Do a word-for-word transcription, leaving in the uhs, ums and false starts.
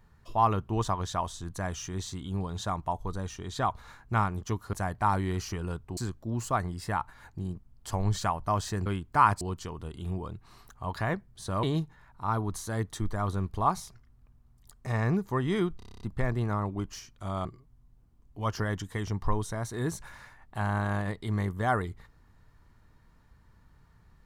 花了多少个小时在学习英文上，包括在学校，那你就可以在大约学了多次估算一下，你从小到现在可以大多久的英文。Okay, so I would say two thousand plus. And for you, depending on which uh, what your education process is, uh, it may vary.